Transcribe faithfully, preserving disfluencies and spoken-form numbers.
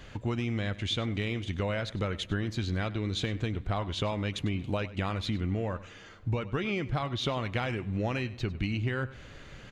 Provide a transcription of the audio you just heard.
with him after some games to go ask about experiences, and now doing the same thing to Pau Gasol makes me like Giannis even more. But bringing in Pau Gasol and a guy that wanted to be here,